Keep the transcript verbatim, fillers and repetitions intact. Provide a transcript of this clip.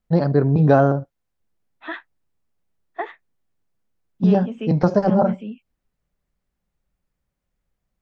Nih hampir meninggal. Hah? Hah? Iya Iya, iya sih. Interstellar. Sama sih.